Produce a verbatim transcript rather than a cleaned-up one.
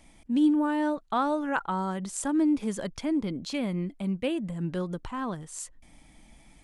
Meanwhile, Al-Ra'ad summoned his attendant jinn and bade them build a palace.